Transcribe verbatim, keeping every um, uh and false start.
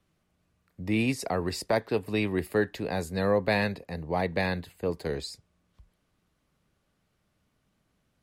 These are respectively referred to as narrowband and wideband filters.